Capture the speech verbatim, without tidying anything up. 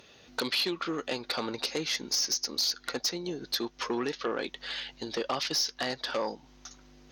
Computer and communication systems continue to proliferate in the office and home.